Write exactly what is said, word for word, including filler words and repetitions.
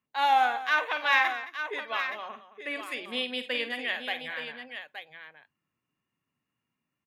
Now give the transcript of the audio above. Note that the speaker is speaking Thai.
เอออ้าวทำไมอ้าวผิดหวังเหรอธีมสีมีมีธีมยังไงแต่งงานแต่งงานอ่ะ